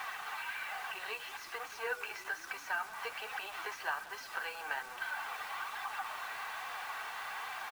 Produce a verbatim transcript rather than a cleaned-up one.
Gerichtsbezirk ist das gesamte Gebiet des Landes Bremen.